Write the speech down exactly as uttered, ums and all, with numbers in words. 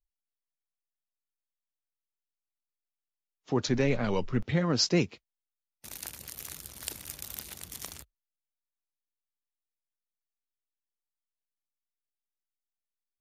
For today I will prepare a steak.